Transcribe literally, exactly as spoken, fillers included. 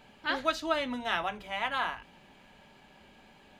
กูก็ช่วยมึงอ่ะวันแคสอ่ะ